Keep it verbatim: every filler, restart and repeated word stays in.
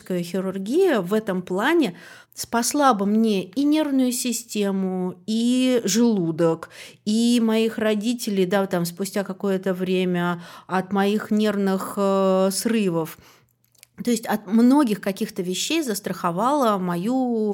Хирургия в этом плане спасла бы мне и нервную систему, и желудок, и моих родителей, да, там спустя какое-то время от моих нервных э, срывов. То есть от многих каких-то вещей застраховала мою